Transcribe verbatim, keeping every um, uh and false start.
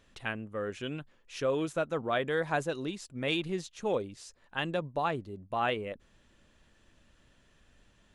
ten version shows that the writer has at least made his choice and abided by it.